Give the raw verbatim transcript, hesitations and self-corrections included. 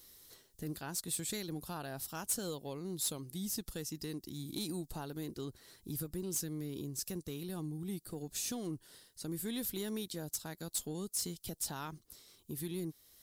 Den græske socialdemokrat er frataget rollen som vicepræsident i E U-parlamentet i forbindelse med en skandale om mulig korruption, som ifølge flere medier trækker tråde til Katar. Ifølge en